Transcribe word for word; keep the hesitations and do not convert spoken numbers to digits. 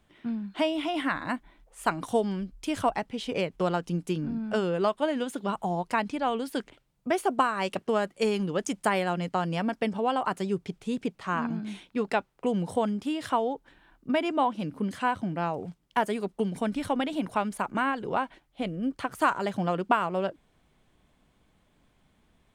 ให้ให้หาสังคมที่เขา appreciate ตัวเราจริงๆเออเราก็เลยรู้สึกว่าอ๋อการที่เรารู้สึกไม่สบายกับตัวเองหรือว่าจิตใจเราในตอนนี้มันเป็นเพราะว่าเราอาจจะอยู่ผิดที่ผิดทางอยู่กับกลุ่มคนที่เขาไม่ได้มองเห็นคุณค่าของเราอาจจะอยู่กับกลุ่มคนที่เขาไม่ได้เห็นความสามารถหรือว่าเห็นทักษะอะไรของเราหรือเปล่าเรา